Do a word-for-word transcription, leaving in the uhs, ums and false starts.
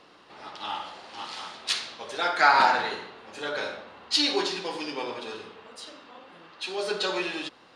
Ah, ah, ah. Otira kare, otira kare. Chi go chi pa funi baba chojo. Chi was a chago.